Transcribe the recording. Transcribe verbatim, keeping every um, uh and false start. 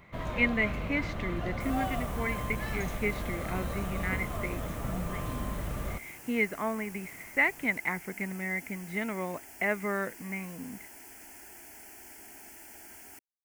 In the history, the two hundred forty-six years history of the United States Marines, he is only the second African American general ever named.